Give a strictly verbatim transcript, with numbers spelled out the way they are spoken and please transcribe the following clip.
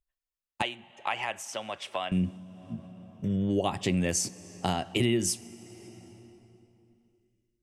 I I had so much fun watching this. Uh, it is